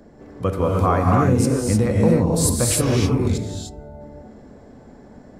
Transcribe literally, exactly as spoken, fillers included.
but were pioneers in their own special ways.